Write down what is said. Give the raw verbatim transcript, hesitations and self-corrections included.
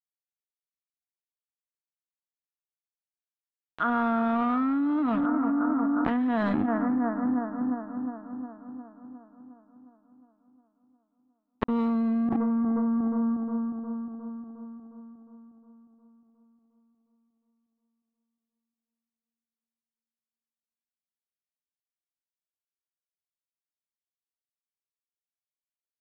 อ๋ออะฮะอืม